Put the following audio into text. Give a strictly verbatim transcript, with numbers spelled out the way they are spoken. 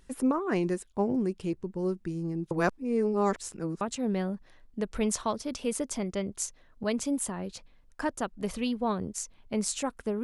His mind is only capable of being in the watermill. The prince halted his attendants, went inside, cut up the three wands, and struck the